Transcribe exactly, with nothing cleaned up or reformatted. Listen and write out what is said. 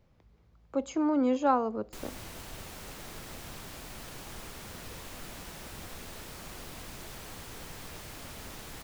почему не жаловаться